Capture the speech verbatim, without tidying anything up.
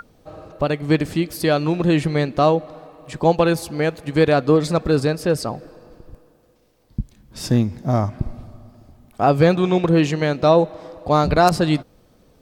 para que verifique se há número regimental de comparecimento de vereadores na presente sessão. Sim, há. Havendo o número regimental, com a graça de